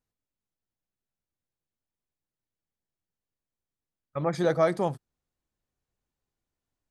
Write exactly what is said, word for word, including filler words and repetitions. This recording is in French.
Ah, moi, je suis d'accord avec toi.